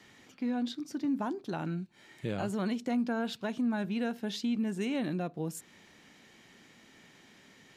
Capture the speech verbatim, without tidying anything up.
Die gehören schon zu den Wandlern. Ja. Also und ich denke, da sprechen mal wieder verschiedene Seelen in der Brust.